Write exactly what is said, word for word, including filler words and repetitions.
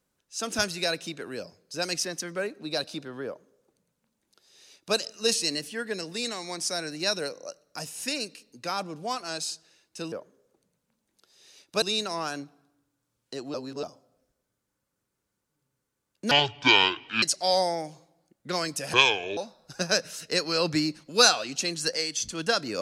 Sometimes you got to keep it real. Does that make sense, everybody? We got to keep it real. But listen, if you're going to lean on one side or the other, I think God would want us to but lean on it will, we will. Not that it's all going to hell. It will be well. You change the H to a W.